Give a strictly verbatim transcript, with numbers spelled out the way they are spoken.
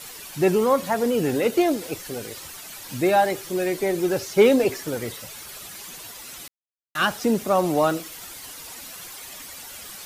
They do not have any relative acceleration. They are accelerated with the same acceleration as seen from one